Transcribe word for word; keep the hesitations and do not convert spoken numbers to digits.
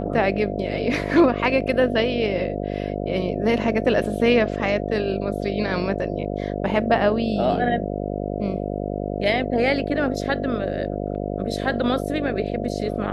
تعجبني أيوة. حاجة كده زي يعني زي الحاجات الأساسية في حياة المصريين عامة، يعني بحب قوي. اه انا مم. يعني بتهيألي كده مفيش حد م... مفيش حد مصري ما بيحبش يسمع